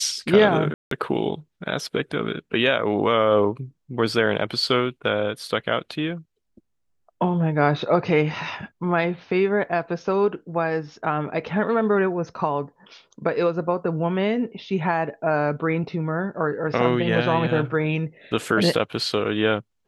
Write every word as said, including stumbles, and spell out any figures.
It's kind of Yeah. the, the cool aspect of it. But yeah, uh, was there an episode that stuck out to you? Oh my gosh. Okay. My favorite episode was um I can't remember what it was called, but it was about the woman. She had a brain tumor or or Oh something was yeah, wrong with her yeah. brain. The And first it, episode, yeah.